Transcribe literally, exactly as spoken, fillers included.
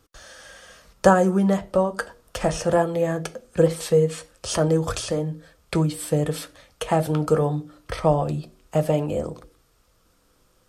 Dauwynebog, Cellraniad, Ruffydd, Llanuwchllyn, Dwyffurf, Cefngrwm, Rhoi, Efengyl.